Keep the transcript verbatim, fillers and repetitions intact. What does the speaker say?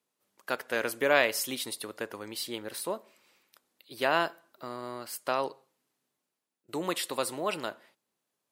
как-то разбираясь с личностью вот этого месье Мерсо, я э, стал думать, что, возможно,